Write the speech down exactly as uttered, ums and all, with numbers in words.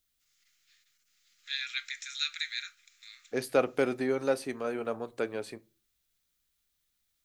¿Me repites la primera? Estar perdido en la cima de una montaña sin